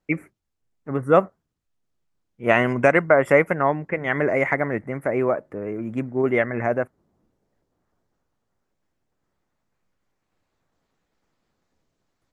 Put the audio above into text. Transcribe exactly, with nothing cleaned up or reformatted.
شايف؟ بالظبط. يعني المدرب بقى شايف ان هو ممكن يعمل اي حاجه من الاتنين في اي وقت، يجيب جول يعمل هدف.